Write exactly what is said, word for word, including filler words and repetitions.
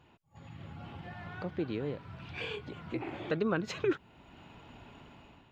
Kok video ya? Tadi mana sih?